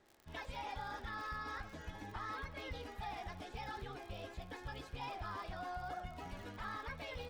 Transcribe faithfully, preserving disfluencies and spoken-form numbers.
Ta zielona, a na tej lince, na tej zieloniutkiej się też konie śpiewają. A na tej lince